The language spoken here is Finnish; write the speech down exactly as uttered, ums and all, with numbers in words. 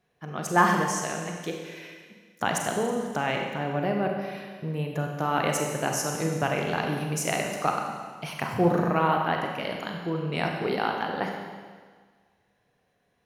hän olisi lähdössä jonnekin taisteluun tai, tai whatever, niin tota, ja sitten tässä on ympärillä ihmisiä, jotka ehkä hurraa tai tekee jotain kunniakujaa tälle